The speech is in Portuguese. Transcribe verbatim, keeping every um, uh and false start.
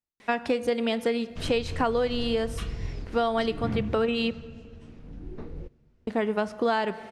aqueles alimentos ali cheios de calorias, que vão ali contribuir cardiovascular,